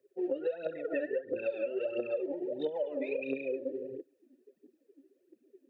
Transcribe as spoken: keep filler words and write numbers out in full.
وذلك جزاء الظالمين